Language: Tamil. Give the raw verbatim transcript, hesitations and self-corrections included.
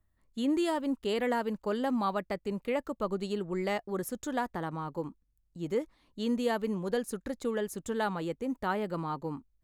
இந்தியாவின் கேரளாவின் கொல்லம் மாவட்டத்தின் கிழக்குப் பகுதியில் உள்ள ஒரு சுற்றுலாத் தலமாகும், இது இந்தியாவின் முதல் சுற்றுச்சூழல் சுற்றுலா மையத்தின் தாயகமாகும்.